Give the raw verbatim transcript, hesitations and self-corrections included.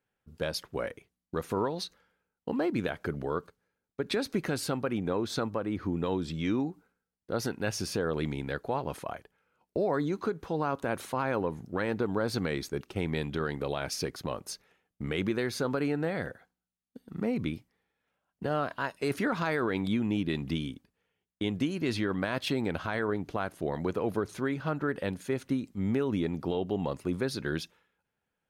best way. Referrals? Well, maybe that could work. But just because somebody knows somebody who knows you doesn't necessarily mean they're qualified. Or you could pull out that file of random resumes that came in during the last six months. Maybe there's somebody in there. Maybe. Now, I, if you're hiring, you need Indeed. Indeed is your matching and hiring platform with over three hundred fifty million global monthly visitors,